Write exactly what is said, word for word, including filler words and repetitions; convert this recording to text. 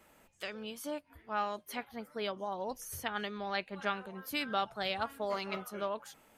Their music, while technically a waltz, sounded more like a drunken tuba player falling into the orchestra.